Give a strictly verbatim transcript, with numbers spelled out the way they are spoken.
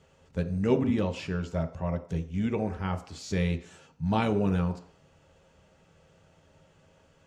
that nobody else shares that product, that you don't have to say, my one ounce